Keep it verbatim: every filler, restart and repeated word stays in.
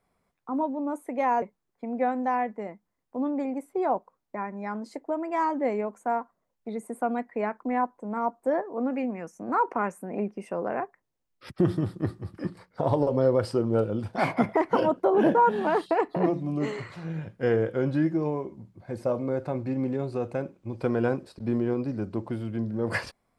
Ama bu nasıl geldi? Kim gönderdi? Bunun bilgisi yok. Yani yanlışlıkla mı geldi yoksa birisi sana kıyak mı yaptı, ne yaptı? Onu bilmiyorsun. Ne yaparsın ilk iş olarak? Ağlamaya başlarım herhalde. Mutluluktan mı? Mutluluk. Ee, öncelikle o hesabıma yatan bir milyon zaten muhtemelen işte bir milyon değil de dokuz yüz bin bilmem kaç.